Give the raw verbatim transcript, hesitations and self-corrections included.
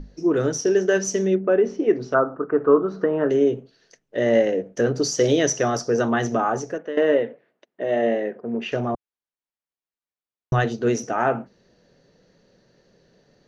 Segurança, eles devem ser meio parecidos, sabe? Porque todos têm ali, é, tanto senhas, que é umas coisas mais básicas, até, é, como chama lá de dois dados,